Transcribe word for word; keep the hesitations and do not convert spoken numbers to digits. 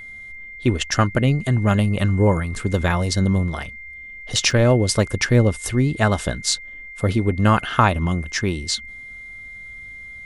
He was trumpeting and running and roaring through the valleys in the moonlight. His trail was like the trail of three elephants, for he would not hide among the trees.